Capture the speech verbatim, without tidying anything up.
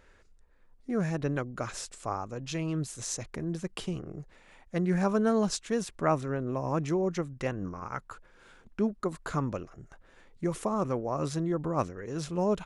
You had an august father, James the Second, the king, and you have an illustrious brother-in-law, George of Denmark, Duke of Cumberland. Your father was, and your brother is, Lord